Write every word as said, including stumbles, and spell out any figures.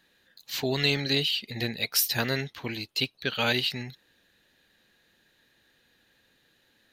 Vornehmlich in den externen Politikbereichen